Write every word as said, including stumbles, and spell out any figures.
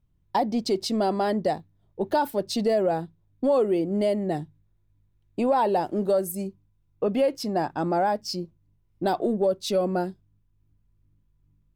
Adiche Chimamanda, Okafor Chidera, Nworie Nnenna, Iweala Ngozi, Obiechina Amarachi na Ugwo Chioma.